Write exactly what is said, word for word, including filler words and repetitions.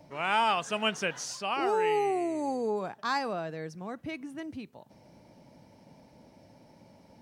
Wow, someone said sorry. Ooh, Iowa, there's more pigs than people.